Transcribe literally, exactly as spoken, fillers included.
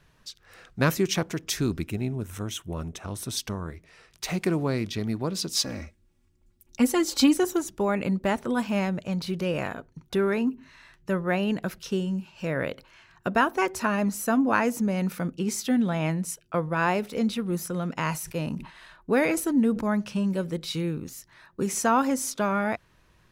Matthew chapter two, beginning with verse one, tells the story. Take it away, Jamie. What does it say? It says, Jesus was born in Bethlehem in Judea during the reign of King Herod. About that time, some wise men from eastern lands arrived in Jerusalem asking, "Where is the newborn King of the Jews? We saw his star